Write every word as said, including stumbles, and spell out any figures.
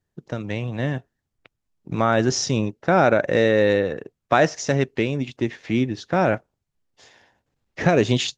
também, né? Mas assim, cara, é... pais que se arrependem de ter filhos, cara, cara, a gente